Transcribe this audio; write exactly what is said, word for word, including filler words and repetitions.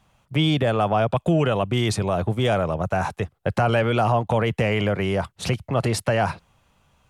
viidellä vai jopa kuudella biisillä joku viereleva tähti. Tällä levyllä on Corey Tayloria ja Slipknotista ja